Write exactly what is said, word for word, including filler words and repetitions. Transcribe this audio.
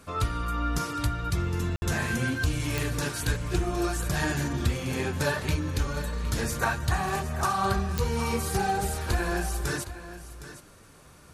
My eeuwigste troos in lewe en dood is dat ek aan Jesus Christus